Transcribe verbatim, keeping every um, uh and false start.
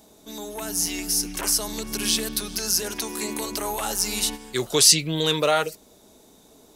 Eu consigo me lembrar